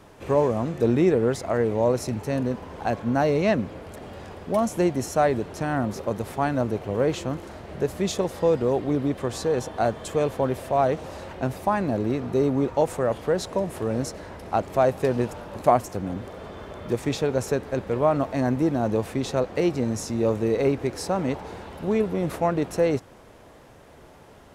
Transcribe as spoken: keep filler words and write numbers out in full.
Program, the leaders' arrival is intended at nine A M Once they decide the terms of the final declaration, the official photo will be processed at twelve forty-five, and finally they will offer a press conference at five thirty afternoon. The official Gazette El Peruano and Andina, the official agency of the APEC Summit, will be informed details.